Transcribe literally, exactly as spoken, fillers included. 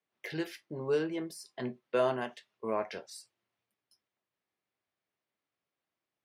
Clifton Williams and Bernard Rogers.